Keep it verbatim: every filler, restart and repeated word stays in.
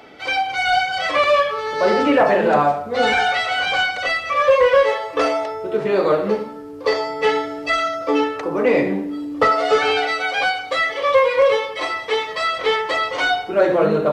Apa itu tidak berat? Itu dia kan? Kemudian, kurai paling